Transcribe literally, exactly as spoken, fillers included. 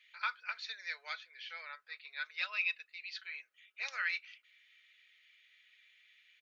I'm I'm sitting there watching the show and I'm thinking, I'm yelling at the T V screen, Hillary,